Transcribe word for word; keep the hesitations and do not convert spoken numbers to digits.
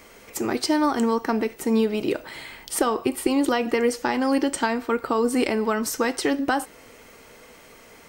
to my channel and welcome back to a new video. So it seems like there is finally the time for cozy and warm sweatshirt, but